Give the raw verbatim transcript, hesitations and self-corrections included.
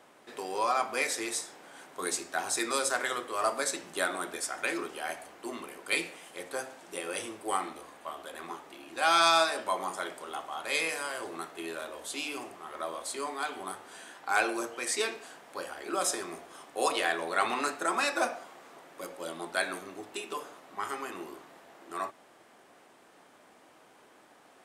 todas las veces, porque si estás haciendo desarreglo todas las veces, ya no es desarreglo, ya es costumbre, ¿ok? Esto es de vez en cuando, cuando tenemos actividades, vamos a salir con la pareja, una actividad de los hijos, una graduación, alguna, algo especial, pues ahí lo hacemos. O ya logramos nuestra meta, pues podemos darnos un gustito más a menudo. No nos